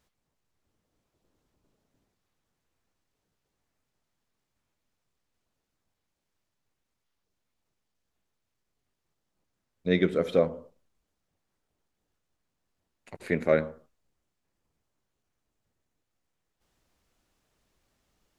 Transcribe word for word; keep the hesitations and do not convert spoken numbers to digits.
Nee, gibt's öfter. Auf jeden Fall.